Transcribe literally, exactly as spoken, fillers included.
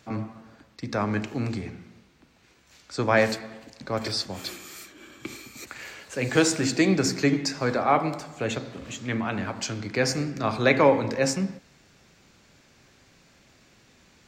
die damit umgehen. Soweit Gottes Wort. Das ist ein köstliches Ding, das klingt heute Abend, vielleicht habt, ich nehme an, ihr habt schon gegessen, nach Lecker und Essen.